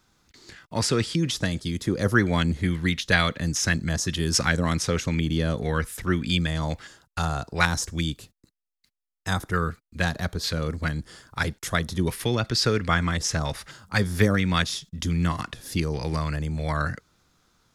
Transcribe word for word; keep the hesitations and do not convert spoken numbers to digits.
Also, a huge thank you to everyone who reached out and sent messages either on social media or through email uh, last week after that episode when I tried to do a full episode by myself. I very much do not feel alone anymore.